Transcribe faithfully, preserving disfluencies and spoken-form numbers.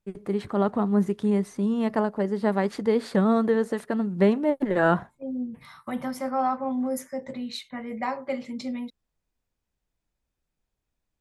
Eles colocam uma musiquinha assim, aquela coisa já vai te deixando e você ficando bem melhor. Sim. Ou então você coloca uma música triste pra lidar com aquele sentimento